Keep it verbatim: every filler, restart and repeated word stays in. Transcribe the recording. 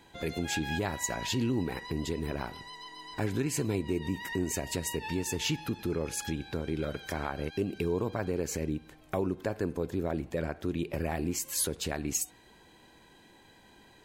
precum și viața și lumea în general. Aș dori să mai dedic însă această piesă și tuturor scriitorilor care, în Europa de răsărit, au luptat împotriva literaturii realist-socialist.